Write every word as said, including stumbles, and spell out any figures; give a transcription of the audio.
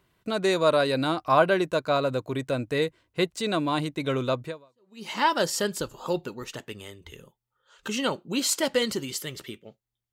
ಕೃಷ್ಣದೇವರಾಯನ ಆಡಳಿತ ಕಾಲದ ಕುರಿತಂತೆ ಹೆಚ್ಚಿನ ಮಾಹಿತಿಗಳು ಲಭ್ಯವಾಗುತ್ತವೆ. We have a sense of hope that we're stepping into. Because, you know, we step into these things, people.